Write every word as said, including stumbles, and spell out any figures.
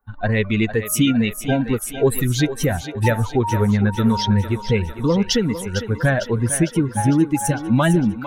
Реабілітаційний комплекс «Острів життя» для виходжування недоношених дітей. Благочинниця закликає одеситів ділитися малюнками.